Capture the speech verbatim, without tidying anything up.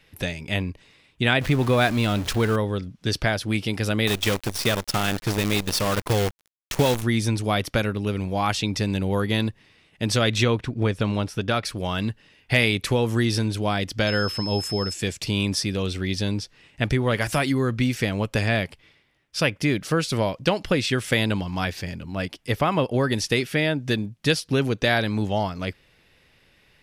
thing. And, you know, I had people go at me on Twitter over this past weekend because I made a joke to the Seattle Times because they made this article, twelve reasons why it's better to live in Washington than Oregon. And so I joked with them once the Ducks won, hey, twelve reasons why it's better from oh four to fifteen, see those reasons. And people were like, I thought you were a B fan, what the heck? It's like, dude, first of all, don't place your fandom on my fandom. Like, if I'm an Oregon State fan, then just live with that and move on. Like,